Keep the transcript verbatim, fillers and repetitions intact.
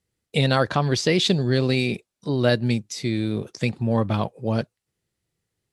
And our conversation really led me to think more about what